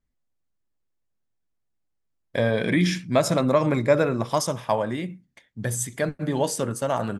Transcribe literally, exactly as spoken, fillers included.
آه، ريش مثلا رغم الجدل اللي حصل حواليه، بس كان بيوصل رسالة عن